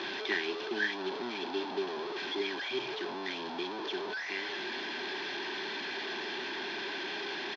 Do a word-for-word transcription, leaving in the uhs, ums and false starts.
Trải qua những ngày đi bộ, leo hết chỗ này đến chỗ khác.